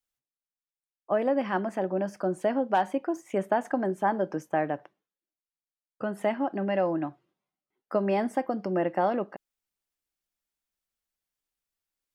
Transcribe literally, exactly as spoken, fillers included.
Hoy le dejamos algunos consejos básicos si estás comenzando tu startup. Consejo número uno. Comienza con tu mercado local.